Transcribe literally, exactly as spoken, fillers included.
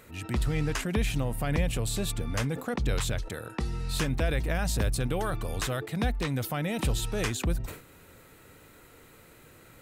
between the traditional financial system and the crypto sector. Synthetic assets and oracles are connecting the financial space with